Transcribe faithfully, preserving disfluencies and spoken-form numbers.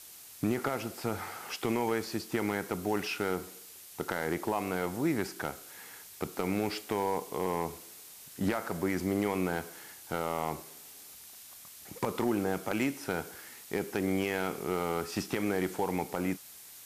Мне кажется, что новая система — это больше такая рекламная вывеска, потому что э, якобы измененная э, патрульная полиция — это не э, системная реформа полиции.